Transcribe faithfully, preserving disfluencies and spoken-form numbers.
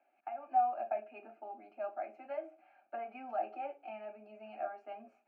I don't know if I paid the full retail price for this, but I do like it, and I've been using it ever since.